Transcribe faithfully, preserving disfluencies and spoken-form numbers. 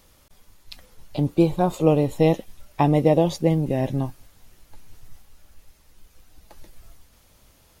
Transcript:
Empieza a florecer a mediados de invierno.